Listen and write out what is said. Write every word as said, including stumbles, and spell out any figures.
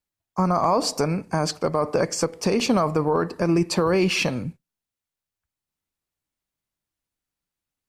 Anna Alston asked about the acceptation of the word alliteration.